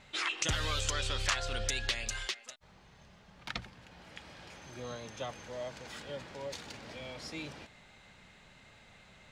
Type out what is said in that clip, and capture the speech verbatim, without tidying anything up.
Drive Rolls Royce for fast with a big bang. Getting ready to drop her off at the airport. Y'all see.